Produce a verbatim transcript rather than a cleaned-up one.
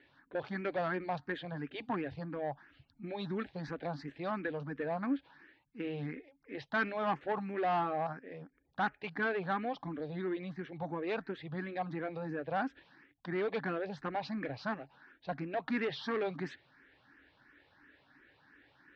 cogiendo cada vez más peso en el equipo y haciendo muy dulce esa transición de los veteranos. Eh, esta nueva fórmula eh, táctica, digamos, con Rodrigo y Vinicius un poco abiertos y Bellingham llegando desde atrás, creo que cada vez está más engrasada. O sea, que no quede solo en que